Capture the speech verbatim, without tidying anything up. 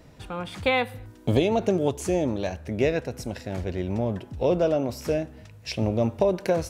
יש ממש כיף. ואם אתם רוצים לאתגר את עצמכם וללמוד עוד על הנושא, יש לנו גם פודקאסט